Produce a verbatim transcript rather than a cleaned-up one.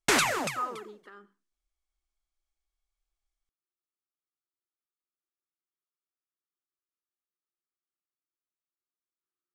favorita?